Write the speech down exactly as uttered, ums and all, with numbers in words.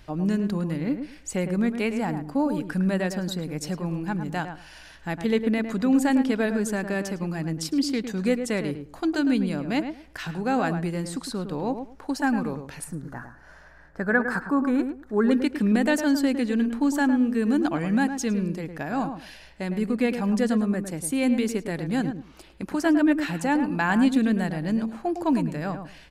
없는 돈을 세금을 떼지 않고 이 금메달 선수에게 제공합니다. 아, 필리핀의 부동산 개발 회사가 제공하는 침실 두 개짜리 콘도미니엄에 가구가 완비된 숙소도 포상으로 받습니다. 자, 그럼 각국이 올림픽 금메달 선수에게 주는 포상금은 얼마쯤 될까요? 미국의 경제 전문 매체 씨엔비씨에 따르면 포상금을 가장 많이 주는 나라는 홍콩인데요.